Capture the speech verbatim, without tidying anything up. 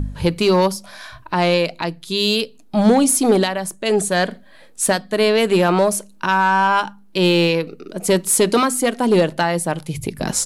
objetivos. Eh, aquí, muy similar a Spencer, se atreve, digamos, a... Eh, se, se toma ciertas libertades artísticas.